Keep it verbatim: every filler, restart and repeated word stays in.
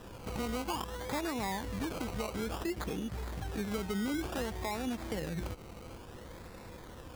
However, this is what we're seeking, is that the Minister of Foreign Affairs